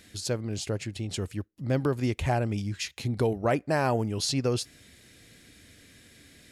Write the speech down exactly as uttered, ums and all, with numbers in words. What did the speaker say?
seven minute stretch routine. So if you're a member of the Academy, you can go right now and you'll see those